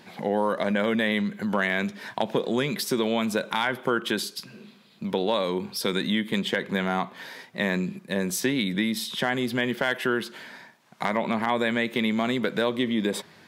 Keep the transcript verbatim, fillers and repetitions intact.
or a no-name brand. I'll put links to the ones that I've purchased below so that you can check them out and and see. These Chinese manufacturers, I don't know how they make any money, but they'll give you this